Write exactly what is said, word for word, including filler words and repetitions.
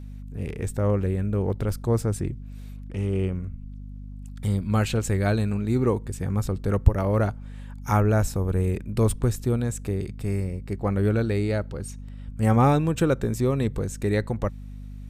eh, he estado leyendo otras cosas y eh, eh, Marshall Segal en un libro que se llama Soltero por Ahora habla sobre dos cuestiones que, que, que cuando yo las leía pues me llamaban mucho la atención y pues quería compartir.